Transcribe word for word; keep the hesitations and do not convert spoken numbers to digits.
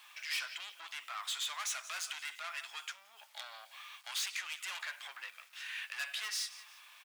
du chaton au départ. Ce sera sa base de départ et de retour en, en sécurité en cas de problème. La pièce